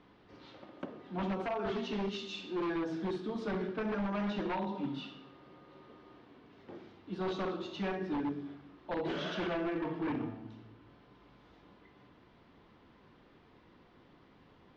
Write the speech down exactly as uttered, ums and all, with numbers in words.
Można całe życie iść z Chrystusem i w pewnym momencie wątpić i zostać odcięty od życiodajnego płynu.